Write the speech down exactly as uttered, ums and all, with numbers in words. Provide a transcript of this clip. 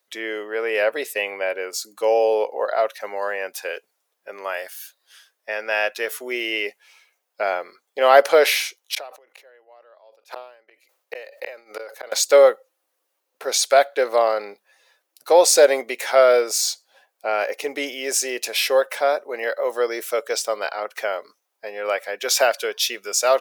do really everything that is goal or outcome oriented in life. And that if we, um, you know, I push chop wood, carry water all the time, and the kind of Stoic perspective on goal setting, because uh, it can be easy to shortcut when you're overly focused on the outcome. And you're like, I just have to achieve this outcome.